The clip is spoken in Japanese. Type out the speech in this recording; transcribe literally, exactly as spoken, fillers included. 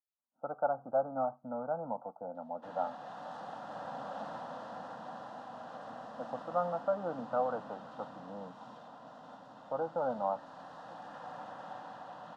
それから左の足の裏にも時計の文字盤。で骨盤が左右に倒れていくときに、それぞれの足